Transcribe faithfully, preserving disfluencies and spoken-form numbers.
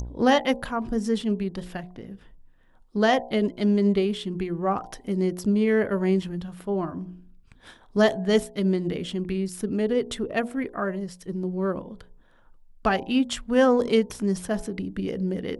Let a composition be defective. Let an emendation be wrought in its mere arrangement of form. Let this emendation be submitted to every artist in the world. By each will its necessity be admitted.